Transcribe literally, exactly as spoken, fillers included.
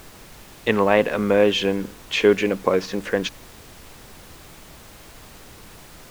In late immersion, children are placed in French